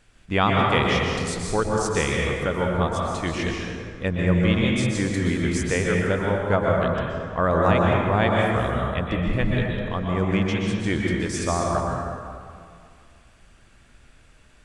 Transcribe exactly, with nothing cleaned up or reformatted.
The obligation to support the state or federal constitution and the obedience due to either state or federal government are alike derived from and dependent on the allegiance due to this sovereign.